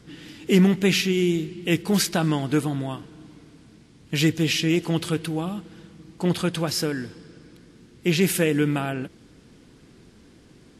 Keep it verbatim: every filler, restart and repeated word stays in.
et mon péché est constamment devant moi. J'ai péché contre toi, contre toi seul, et j'ai fait le mal.